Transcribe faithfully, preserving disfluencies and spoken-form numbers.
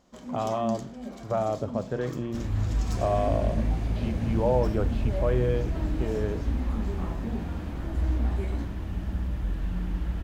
و به خاطر این جی پی یو ها یا چیپ های که